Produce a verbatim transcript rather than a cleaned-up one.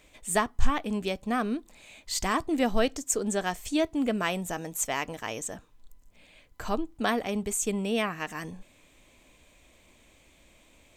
Sapa in Vietnam, starten wir heute zu unserer vierten gemeinsamen Zwergenreise. Kommt mal ein bisschen näher heran.